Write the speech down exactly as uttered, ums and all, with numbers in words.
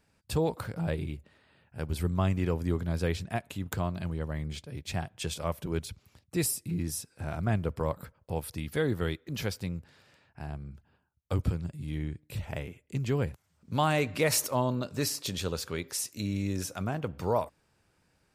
talk. I, I was reminded of the organisation at KubeCon, and we arranged a chat just afterwards. This is uh, Amanda Brock of the very, very interesting um, Open U K. Enjoy. My guest on this Chinchilla Squeaks is Amanda Brock.